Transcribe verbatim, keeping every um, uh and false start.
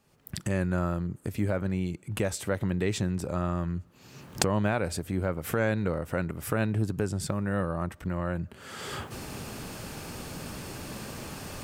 And um, if you have any guest recommendations, um, throw them at us. If you have a friend or a friend of a friend who's a business owner or entrepreneur, and